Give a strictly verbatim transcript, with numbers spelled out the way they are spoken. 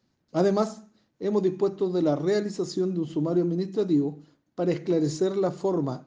Además, hemos dispuesto de la realización de un sumario administrativo para esclarecer la forma